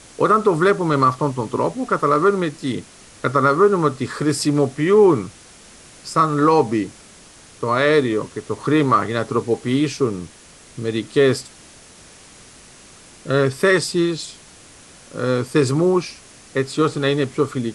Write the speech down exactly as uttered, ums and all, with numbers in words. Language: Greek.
Όταν το βλέπουμε με αυτόν τον τρόπο, καταλαβαίνουμε τι. Καταλαβαίνουμε ότι χρησιμοποιούν σαν λόμπι το αέριο και το χρήμα για να τροποποιήσουν μερικές ε, θέσεις, ε, θεσμούς, έτσι ώστε να είναι πιο φιλικοί